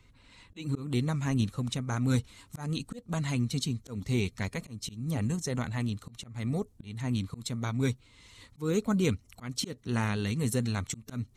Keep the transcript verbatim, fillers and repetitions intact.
Định hướng đến năm hai nghìn không trăm ba mươi và nghị quyết ban hành chương trình tổng thể cải cách hành chính nhà nước giai đoạn hai nghìn không trăm hai mươi mốt đến hai nghìn không trăm ba mươi với quan điểm quán triệt là lấy người dân làm trung tâm,